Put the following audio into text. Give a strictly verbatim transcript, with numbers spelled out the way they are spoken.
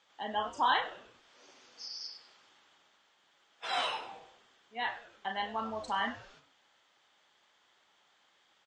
Another time. Yeah, and then one more time.